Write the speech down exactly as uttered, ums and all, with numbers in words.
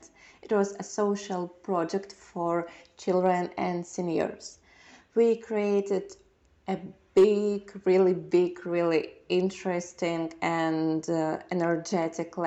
It was a social project for children and seniors. We created a big, really big, really interesting and uh, energetic